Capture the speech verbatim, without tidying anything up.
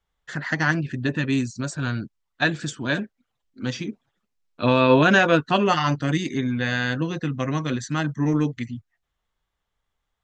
اخر حاجه عندي في الداتابيز مثلا ألف سؤال، ماشي. آه، وانا بطلع عن طريق ال- لغه البرمجه اللي اسمها البرولوج دي.